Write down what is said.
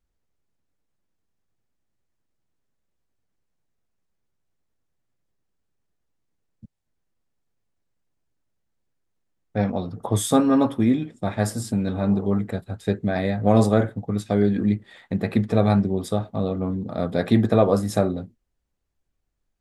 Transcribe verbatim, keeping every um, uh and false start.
فاهم قصدك، خصوصا ان انا طويل، فحاسس ان الهاندبول كانت هتفت معايا وانا صغير. كان كل اصحابي يقولوا لي انت اكيد بتلعب هاندبول صح؟ اقول لهم آه، اكيد بتلعب، قصدي سله.